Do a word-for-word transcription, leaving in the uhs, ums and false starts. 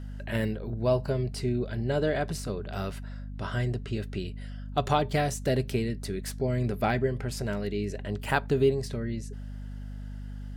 and welcome to another episode of Behind the P F P, a podcast dedicated to exploring the vibrant personalities and captivating stories